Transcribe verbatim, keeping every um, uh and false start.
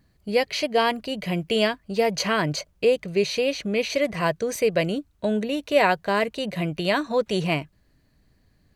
यक्षगान की घंटियाँ या झांझ एक विशेष मिश्र धातु से बनी उंगली के आकार की घंटियाँ होती हैं।